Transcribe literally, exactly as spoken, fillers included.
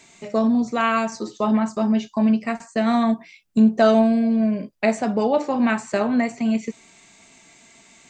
forma os laços, forma as formas de comunicação. Então, essa boa formação, né, sem esse